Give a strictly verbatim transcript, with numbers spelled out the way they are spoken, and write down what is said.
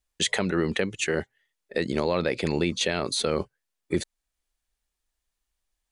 just come to room temperature, you know, a lot of that can leach out. So